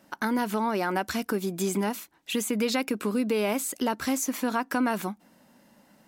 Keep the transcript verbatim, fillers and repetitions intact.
Un avant et un après covid dix-neuf, je sais déjà que pour U B S, la presse se fera comme avant.